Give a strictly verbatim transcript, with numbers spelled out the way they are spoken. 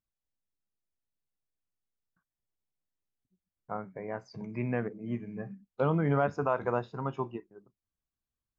Kanka ya şimdi dinle beni, iyi dinle. Ben onu üniversitede arkadaşlarıma çok yapıyordum.